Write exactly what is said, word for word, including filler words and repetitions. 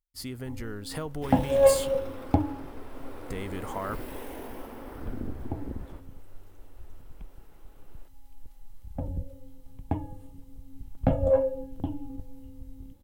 The Avengers, Hellboy meets David Harp.